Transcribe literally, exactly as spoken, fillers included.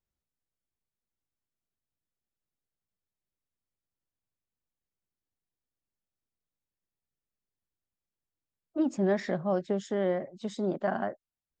疫情的时候，就是就是你的